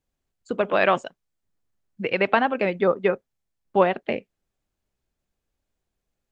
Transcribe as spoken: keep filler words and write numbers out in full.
súper poderosa. De, de pana porque yo, yo, fuerte.